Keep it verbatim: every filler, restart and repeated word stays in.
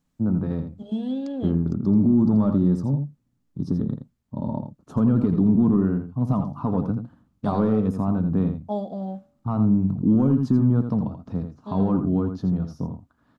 했는데 음, 그 농구 동아리에서 이제 어 저녁에 농구를 항상 하거든. 어, 야외에서 하는데 어, 어, 한 오월쯤이었던 것 같아. 사월, 음, 오월쯤이었어.